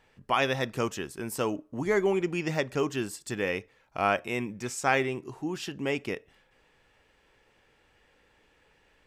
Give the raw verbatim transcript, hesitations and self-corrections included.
by the head coaches. And so we are going to be the head coaches today uh, in deciding who should make it